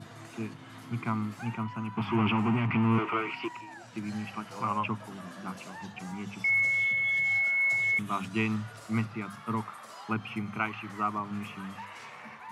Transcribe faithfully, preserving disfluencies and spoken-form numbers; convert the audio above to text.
si nikam, nikam sa neposúvaš, alebo nejaké nové projektíky si vymýšľať o čokoľvek, dačo, niečo, niečo. Váš deň, mesiac, rok lepším, krajším, zábavnejším.